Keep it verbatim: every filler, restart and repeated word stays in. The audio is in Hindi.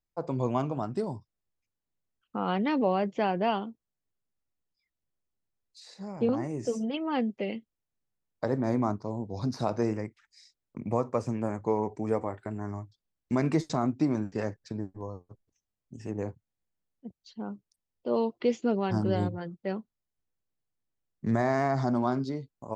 तुम भगवान को मानती हो? हाँ ना, बहुत ज्यादा। अच्छा, क्यों, नाइस। तुम नहीं मानते? अरे मैं भी मानता हूँ बहुत ज्यादा ही, लाइक बहुत पसंद है मेरे को पूजा पाठ करना ना। मन की शांति मिलती है एक्चुअली बहुत, इसीलिए। अच्छा, तो किस भगवान हाँ को ज्यादा जी। मानते हो? मैं हनुमान जी